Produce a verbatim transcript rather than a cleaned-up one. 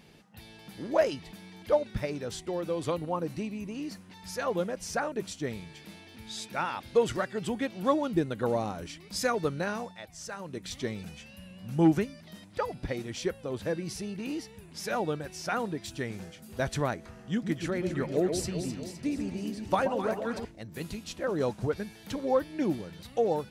Wait! Don't pay to store those unwanted D V Ds. Sell them at Sound Exchange. Stop! Those records will get ruined in the garage. Sell them now at Sound Exchange. Moving? Don't pay to ship those heavy C Ds. Sell them at Sound Exchange. That's right. You can trade in your old C Ds, D V Ds, vinyl records, and vintage stereo equipment toward new ones. Or